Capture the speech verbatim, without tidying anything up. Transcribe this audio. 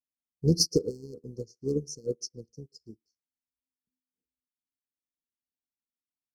Nutzte er in der früheren Zeit nach dem Krieg.